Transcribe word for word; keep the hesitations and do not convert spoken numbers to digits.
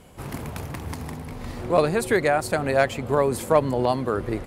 Well, the history of Gastown actually grows from the lumber, because